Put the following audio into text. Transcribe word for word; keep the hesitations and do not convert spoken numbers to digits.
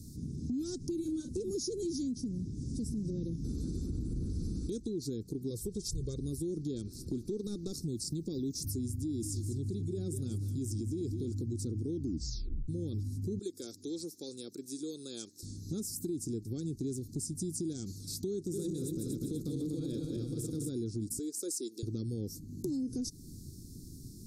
Перемат... И мужчины, и женщины, честно говоря. Это уже круглосуточный бар на Зорге. Культурно отдохнуть не получится и здесь. Внутри грязно. Из еды только бутерброды. МОН. Публика тоже вполне определенная. Нас встретили два нетрезвых посетителя. Что это за место и кто там бывает, рассказали жильцы соседних домов.